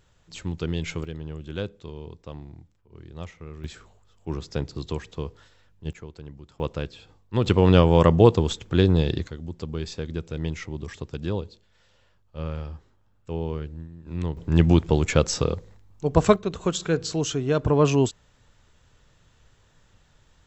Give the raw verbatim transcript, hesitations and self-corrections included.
чему-то меньше времени уделять, то там и наша жизнь хуже станет из-за того, что мне чего-то не будет хватать. Ну, типа у меня работа, выступление, и как будто бы если я где-то меньше буду что-то делать, э, то ну, не будет получаться. Ну, по факту ты хочешь сказать, слушай, я провожу